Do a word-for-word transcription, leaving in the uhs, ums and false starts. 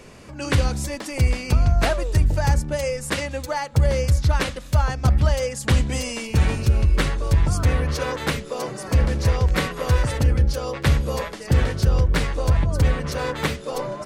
New York City, everything fast-paced in a rat race, trying to find my place. We be spiritual people, spiritual people, spiritual people, spiritual people, spiritual people.